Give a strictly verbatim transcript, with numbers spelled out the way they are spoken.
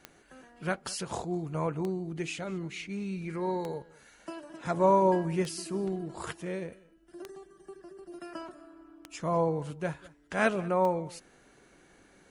رقص خون آلود شمشیر و هوای سوخته. چارده قرن است